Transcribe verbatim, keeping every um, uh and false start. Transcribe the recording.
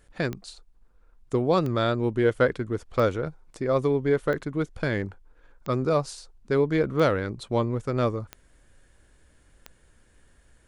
Hence, the one man will be affected with pleasure, the other will be affected with pain, and thus they will be at variance one with another.